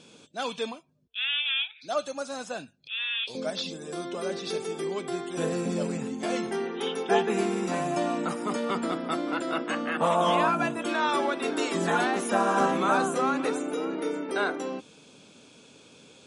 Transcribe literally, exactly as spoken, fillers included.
Na utema? Mm. Na utema sana sana. Mm. Okashi leo twala chisha fili wote tu ya wendi. Hey. Baby. Oh. You already know what it is, right? My son is. Uh.